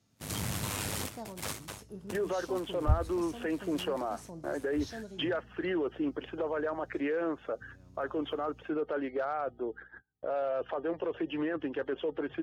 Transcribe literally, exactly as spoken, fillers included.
E os ar-condicionados sem funcionar, né? Daí, dia frio, assim, precisa avaliar uma criança, o ar-condicionado precisa estar ligado, uh, fazer um procedimento em que a pessoa precisa